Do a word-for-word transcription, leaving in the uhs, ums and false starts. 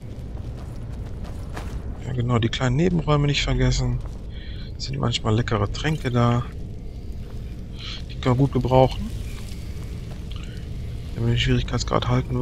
Ja genau, die kleinen Nebenräume nicht vergessen. Sind manchmal leckere Tränke da. Die können wir gut gebrauchen. Wenn wir den Schwierigkeitsgrad halten